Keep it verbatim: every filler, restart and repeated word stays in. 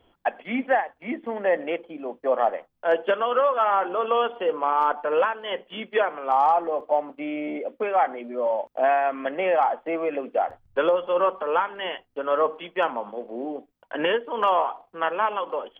အဒီစားဒီဆုံးတဲ့နေတီလို့ပြောထားတယ်အဲကျွန်တော်တို့ကလောလောဆယ်မှာတလနဲ့ပြီးပြမလားလို့ကော်မတီအဖွဲ့ကနေပြီးတော့အဲမနေ့ကအစည်းအဝေးလုပ်ကြတယ်ဒါလို့ဆိုတော့တလနဲ့ကျွန်တော်တို့ပြီးပြမှာမဟုတ်ဘူးအနည်းဆုံးတော့နှစ်လလောက်တော့